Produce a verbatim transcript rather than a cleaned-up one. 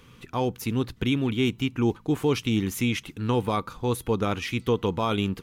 A obținut primul ei titlu cu foștii ilsiști Novak, Hospodar și Toto Balint,